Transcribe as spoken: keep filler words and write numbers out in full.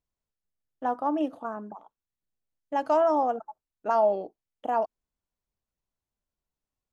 แล้วก็มีความแบบแล้วก็เราเราเรา